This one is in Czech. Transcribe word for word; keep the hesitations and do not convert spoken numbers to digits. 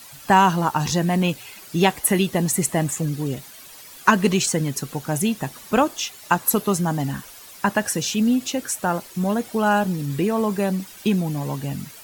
táhla a řemeny, jak celý ten systém funguje. A když se něco pokazí, tak proč a co to znamená? A tak se Šimíček stal molekulárním biologem, imunologem.